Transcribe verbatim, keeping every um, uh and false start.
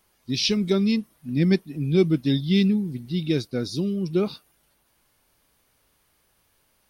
Ne chom ganin nemet un nebeud el liennoù evit degas da soñj deoc'h ?